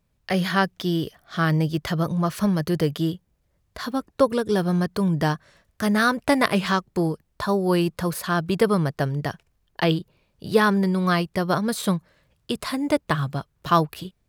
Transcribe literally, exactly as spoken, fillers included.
ꯑꯩꯍꯥꯛꯀꯤ ꯍꯥꯟꯅꯒꯤ ꯊꯕꯛ ꯃꯐꯝ ꯑꯗꯨꯗꯒꯤ ꯊꯕꯛ ꯇꯣꯛꯂꯛꯂꯕ ꯃꯇꯨꯡꯗ ꯀꯅꯥꯝꯇꯅ ꯑꯩꯍꯥꯛꯄꯨ ꯊꯧꯋꯣꯏ ꯊꯧꯁꯥꯕꯤꯗꯕ ꯃꯇꯝꯗ ꯑꯩ ꯌꯥꯝꯅ ꯅꯨꯡꯉꯥꯏꯇꯕ ꯑꯃꯁꯨꯡ ꯏꯊꯟꯗ ꯇꯥꯕ ꯐꯥꯎꯈꯤ ꯫